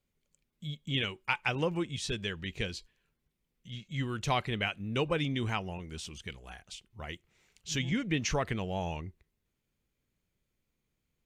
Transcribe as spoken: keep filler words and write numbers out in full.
you, you know, I, I love what you said there, because you, you were talking about nobody knew how long this was going to last, right? So mm-hmm. you've been trucking along